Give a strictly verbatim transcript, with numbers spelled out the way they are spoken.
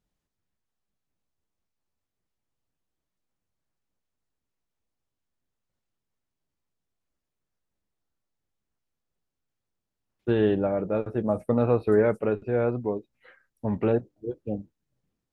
Sí, la verdad, sí, más con esa subida de precios, vos, un PlayStation.